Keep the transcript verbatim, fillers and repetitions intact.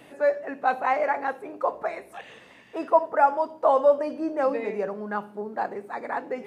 El pasaje eran a cinco pesos. Y compramos todo de guineo de... y me dieron una funda de esa grande.